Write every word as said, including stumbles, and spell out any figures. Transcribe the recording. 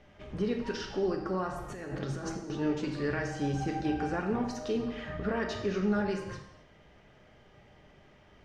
Директор школы «Класс-центр», заслуженный учитель России Сергей Казарновский, врач и журналист